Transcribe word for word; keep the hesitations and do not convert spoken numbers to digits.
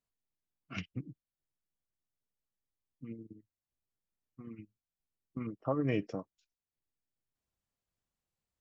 음, 음, 음, 터미네이터.